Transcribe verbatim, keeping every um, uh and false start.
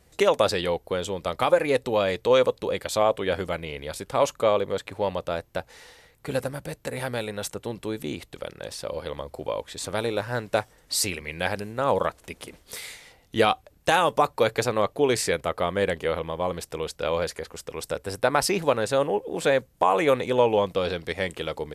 keltaisen joukkueen suuntaan. Kaverietua ei toivottu eikä saatu ja hyvä niin. Ja sitten hauskaa oli myöskin huomata, että kyllä tämä Petteri Hämeenlinnasta tuntui viihtyvän näissä ohjelman kuvauksissa. Välillä häntä silmin nähden naurattikin. Ja tämä on pakko ehkä sanoa kulissien takaa meidänkin ohjelman valmisteluista ja oheiskeskustelusta, että se, tämä Sihvonen, se on usein paljon iloluontoisempi henkilö kuin